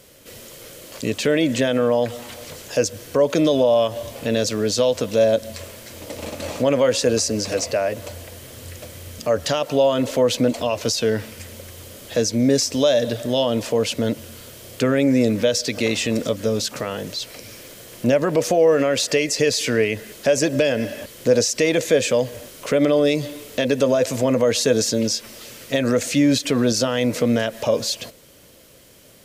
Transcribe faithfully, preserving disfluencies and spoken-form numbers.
The Attorney General has broken the law, and as a result of that, one of our citizens has died. Our top law enforcement officer has misled law enforcement during the investigation of those crimes. Never before in our state's history has it been that a state official criminally ended the life of one of our citizens and refused to resign from that post.